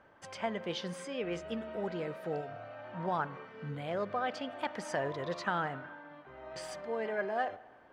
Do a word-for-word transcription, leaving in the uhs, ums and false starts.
television series in audio form, one nail-biting episode at a time. Spoiler alert,